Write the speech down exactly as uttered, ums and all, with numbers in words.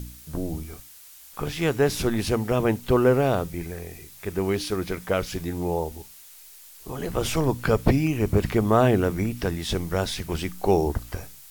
buio. Così adesso gli sembrava intollerabile che dovessero cercarsi di nuovo. Voleva solo capire perché mai la vita gli sembrasse così corta.